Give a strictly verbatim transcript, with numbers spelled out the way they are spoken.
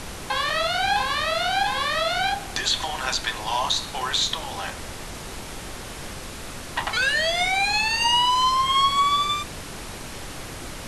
This phone has been lost or is stolen.